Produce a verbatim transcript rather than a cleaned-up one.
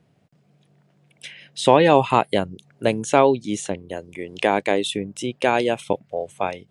所有客人另收以成人原價計算之加一服務費